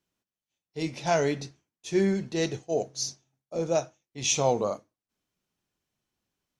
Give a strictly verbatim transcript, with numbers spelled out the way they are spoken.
He carried two dead hawks over his shoulder.